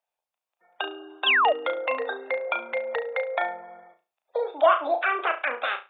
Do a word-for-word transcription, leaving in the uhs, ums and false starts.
Tidak diangkat-angkat.